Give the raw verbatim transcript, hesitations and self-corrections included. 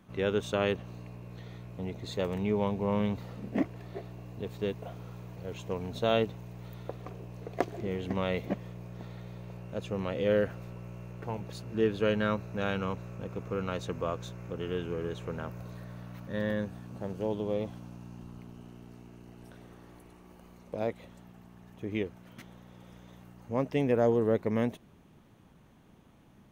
the other side, and you can see I have a new one growing. Lift it, air stored inside. Here's my, that's where my air pump lives right now. Yeah, I know I could put a nicer box, but it is where it is for now. And comes all the way back to here. One thing that I would recommend